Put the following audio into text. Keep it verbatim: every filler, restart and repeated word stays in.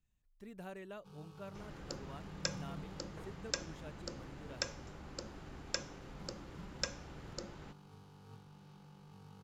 त्रिधारेला ओंकारनाथ भगवान नामे सिद्धपुरुषाचे मंदिर आहे.